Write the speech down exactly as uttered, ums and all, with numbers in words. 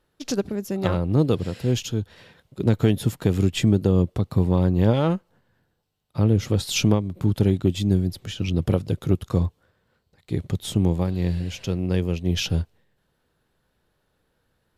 rzeczy do powiedzenia. A, no dobra, to jeszcze na końcówkę wrócimy do pakowania, ale już was trzymamy półtorej godziny, więc myślę, że naprawdę krótko takie podsumowanie, jeszcze najważniejsze